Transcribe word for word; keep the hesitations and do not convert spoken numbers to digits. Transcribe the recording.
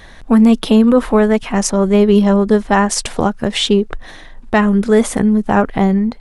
When they came before the castle, they beheld a vast flock of sheep, boundless and without end,